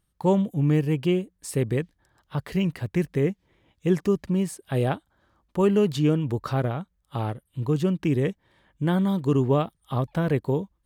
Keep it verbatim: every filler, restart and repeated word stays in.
ᱠᱚᱢ ᱩᱢᱮᱨ ᱨᱮᱜᱮ ᱥᱮᱵᱮᱫ ᱟᱹᱠᱷᱨᱤᱧ ᱠᱷᱟᱹᱛᱤᱨᱛᱮ ᱤᱞᱛᱩᱛᱢᱤᱥ ᱟᱭᱟᱜ ᱯᱳᱭᱞᱳ ᱡᱤᱭᱚᱱ ᱵᱩᱠᱷᱟᱨᱟ ᱟᱨ ᱜᱚᱡᱚᱱᱛᱤ ᱨᱮ ᱱᱟᱱᱟ ᱜᱩᱨᱩᱣᱟᱜ ᱟᱣᱛᱟ ᱨᱮᱠᱚ